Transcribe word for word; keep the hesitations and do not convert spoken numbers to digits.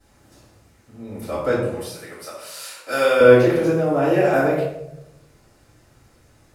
Mmh, ça va pas être drôle si ça fait comme ça. Heu, quelques années en arrière avec